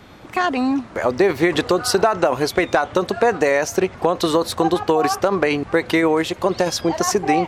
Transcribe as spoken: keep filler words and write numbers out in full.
Carinho. É o dever de todo cidadão respeitar tanto o pedestre quanto os outros condutores também, porque hoje acontece muito acidente.